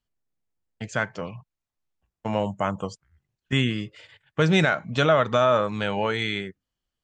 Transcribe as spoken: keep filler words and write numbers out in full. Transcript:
Exacto, como un pan tostado. Sí, pues mira, yo la verdad me voy.